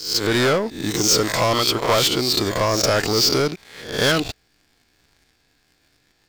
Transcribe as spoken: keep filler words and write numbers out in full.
this video. You can send comments or questions to the contact listed, and